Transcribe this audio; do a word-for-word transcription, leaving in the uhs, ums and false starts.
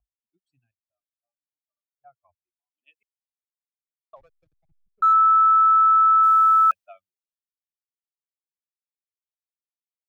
yksi näistä jääkaappiin.